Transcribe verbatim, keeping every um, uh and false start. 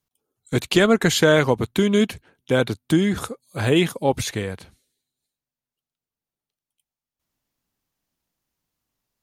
It keammerke seach op 'e tún út dêr't it túch heech opskeat.